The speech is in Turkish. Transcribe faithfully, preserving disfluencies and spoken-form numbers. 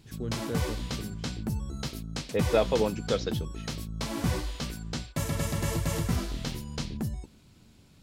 Boncuklar saçılmış. Etrafa boncuklar saçılmış.